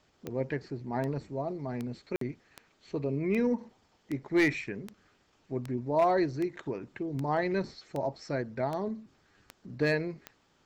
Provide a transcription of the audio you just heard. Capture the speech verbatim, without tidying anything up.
The vertex is minus one, minus three. So the new equation would be y is equal to minus for upside down, then